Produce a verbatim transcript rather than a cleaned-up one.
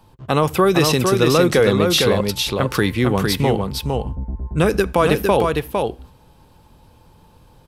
And I'll throw this, I'll into, throw the this into the logo image slot, image slot and preview, and once, preview more. once more. Note that by, Note default, that by default